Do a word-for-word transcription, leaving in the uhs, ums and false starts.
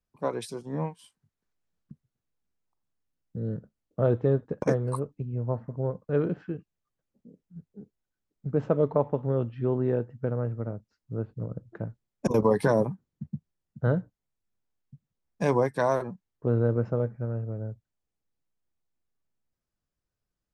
Colocar extras nenhuns. Hum. Olha, tem, tem, ai, mas eu- ih, o Alfa Romeo. Eu, eu fi- eu pensava que o Alfa Romeo de Giulia tipo, era mais barato. Mas acho que não é cá. É bué caro. Hã? É bué caro. Pois é, pensava que era mais barato.